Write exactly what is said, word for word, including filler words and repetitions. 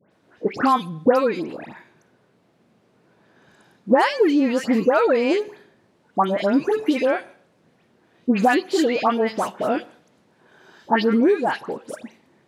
It's not going anywhere. Then the user can go in on their own computer, eventually on their cell phone, and remove that portrait.